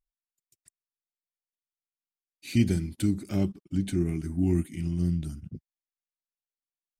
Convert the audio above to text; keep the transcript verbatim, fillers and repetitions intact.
He then took up literary work in London.